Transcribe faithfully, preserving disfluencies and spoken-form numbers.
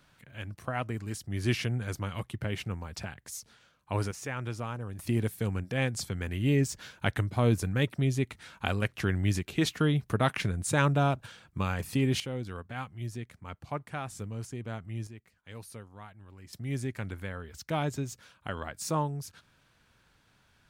and proudly list musician as my occupation on my tax. I was a sound designer in theatre, film and dance for many years. I compose and make music. I lecture in music history, production and sound art. My theatre shows are about music. My podcasts are mostly about music. I also write and release music under various guises. I write songs.